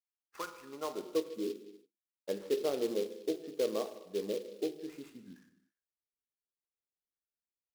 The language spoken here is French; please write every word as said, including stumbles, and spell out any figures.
Point culminant de Tokyo, elle sépare les monts Okutama des monts Okushichibu.